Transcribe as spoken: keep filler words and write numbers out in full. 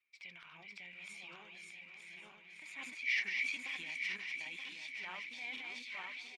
Den Raum der Vision. Das haben Sie schön zitiert. Ich glaube Ihnen,